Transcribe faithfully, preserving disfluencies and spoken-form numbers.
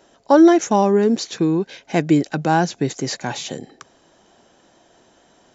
Online forums too have been abuzz with discussion.